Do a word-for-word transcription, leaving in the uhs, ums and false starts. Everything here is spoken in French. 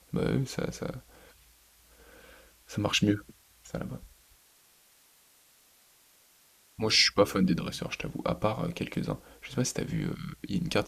Bah oui, ça, ça, ça marche mieux, ça là-bas. Moi, je suis pas fan des dresseurs, je t'avoue, à part euh, quelques-uns. Je sais pas si t'as vu, euh, il y a une carte